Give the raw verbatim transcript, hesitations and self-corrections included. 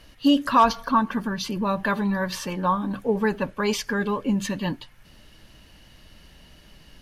He caused controversy while governor of Ceylon over the bracegirdle incident.